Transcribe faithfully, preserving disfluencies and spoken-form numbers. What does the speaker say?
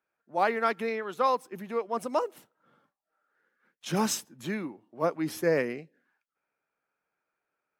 why you're not getting any results if you do it once a month. Just do what we say